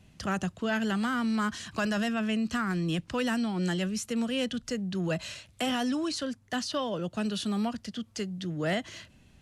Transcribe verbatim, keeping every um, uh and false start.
trovata a curare la mamma quando aveva vent'anni e poi la nonna, le ha viste morire tutte e due. Era lui sol- da solo quando sono morte tutte e due.